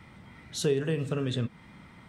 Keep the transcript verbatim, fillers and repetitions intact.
so ഇതിൻ്റെ information